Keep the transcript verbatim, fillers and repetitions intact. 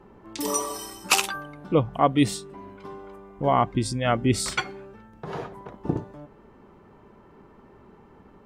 Loh, habis. Wah, habis ini habis.